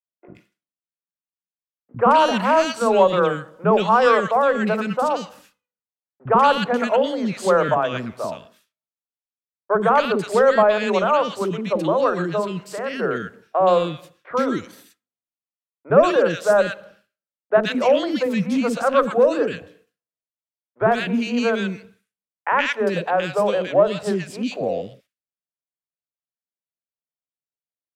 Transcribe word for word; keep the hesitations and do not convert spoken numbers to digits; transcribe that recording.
God has no other, no higher authority than himself. God can only swear by himself. For God to swear by anyone else would be to lower his own standard of truth. Notice that, that the only thing Jesus ever quoted, that he even acted as though it was his equal,